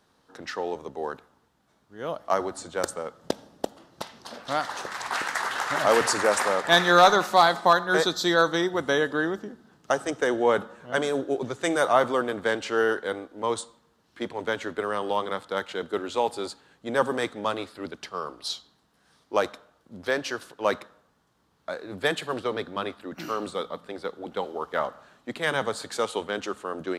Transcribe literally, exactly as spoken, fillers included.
control of the board. Really? I would suggest that. Huh. Huh. I would suggest that. And your other five partners I, at C R V, would they agree with you? I think they would. Yeah. I mean, the thing that I've learned in venture, and most people in venture have been around long enough to actually have good results, is you never make money through the terms. Like venture, like uh, venture firms don't make money through terms of, of things that don't work out. You can't have a successful venture firm doing